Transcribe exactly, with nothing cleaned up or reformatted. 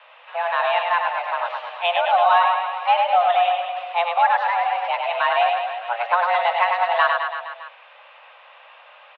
De una abierta porque estamos en Uruguay, en Dublín, en Buenos Aires y aquí en Madrid, porque estamos en el descanso de la